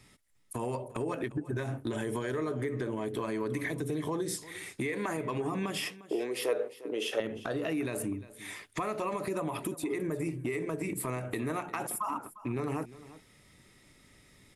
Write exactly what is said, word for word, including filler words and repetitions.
فهو هو الايفنت ده لا هيفيرالك جدا وهيوديك حته تاني خالص، يا اما هيبقى مهمش ومش هت... مش هيبقى ليه اي لازمه. فانا طالما كده محطوط يا اما دي يا اما دي، فانا ان انا ادفع ان انا